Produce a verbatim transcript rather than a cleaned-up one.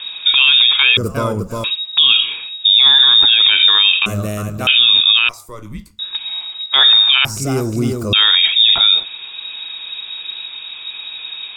The ball, the ball. And then last Friday week. Exactly a week.